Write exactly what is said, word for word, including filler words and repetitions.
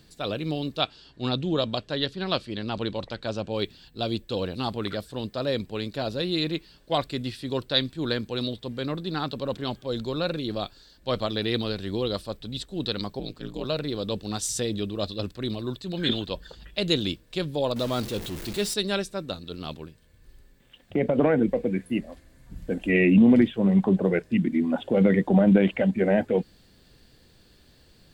sta la rimonta, una dura battaglia fino alla fine, Napoli porta a casa poi la vittoria. Napoli che affronta l'Empoli in casa ieri, qualche difficoltà in più, l'Empoli molto ben ordinato, però prima o poi il gol arriva. Poi parleremo del rigore che ha fatto discutere, ma comunque il gol arriva dopo un assedio durato dal primo all'ultimo minuto ed è lì che vola davanti a tutti. Che segnale sta dando il Napoli? Che è padrone del proprio destino, perché i numeri sono incontrovertibili. Una squadra che comanda il campionato